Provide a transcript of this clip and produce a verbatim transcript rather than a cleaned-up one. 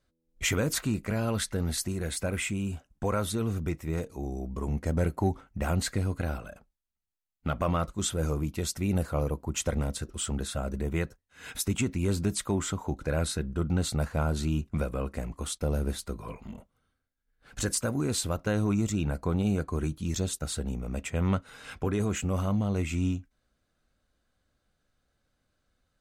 Švédský král Sten Sture starší porazil v bitvě u Brunkeberku dánského krále. Na památku svého vítězství nechal roku čtrnáct set osmdesát devět vztyčit jezdeckou sochu, která se dodnes nachází ve velkém kostele ve Stockholmu. Představuje svatého Jiří na koni jako rytíře s taseným mečem, pod jehož nohama leží